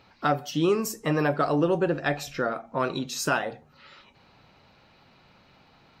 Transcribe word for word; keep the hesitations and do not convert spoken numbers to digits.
of jeans, and then I've got a little bit of extra on each side.